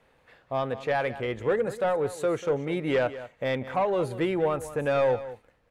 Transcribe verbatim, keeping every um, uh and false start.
on the chatting cage. We're going to start with social media, and Carlos V wants to know,